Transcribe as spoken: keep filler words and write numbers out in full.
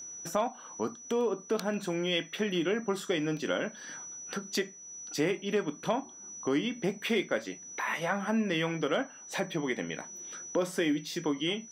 그래서 어떠어떠한 종류의 편리를 볼 수가 있는지를 특집 제일 회부터 거의 백 회까지 다양한 내용들을 살펴보게 됩니다. 버스의 위치 보기,